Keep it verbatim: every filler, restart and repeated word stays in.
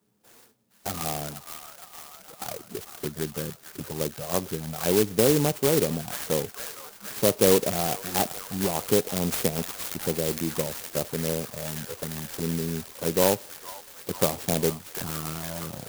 Uh, I just figured that people like dogs, and I was very much right on that. So check out uh, at Rocket and Shank, because I do golf stuff in there, and if anyone's seen me play golf, the cross-handed uh,